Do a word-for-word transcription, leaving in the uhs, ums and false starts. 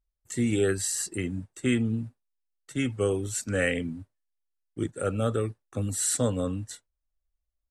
T is in Tim Tebow's name with another consonant